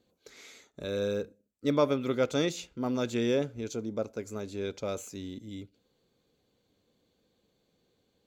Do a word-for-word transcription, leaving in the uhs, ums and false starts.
Niebawem druga część, mam nadzieję, jeżeli Bartek znajdzie czas i, i